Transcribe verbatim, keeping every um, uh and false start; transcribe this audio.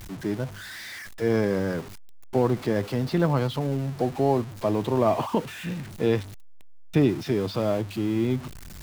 Argentina. Eh, porque aquí en Chile más bien son un poco para el otro lado. Eh, sí, sí, o sea, aquí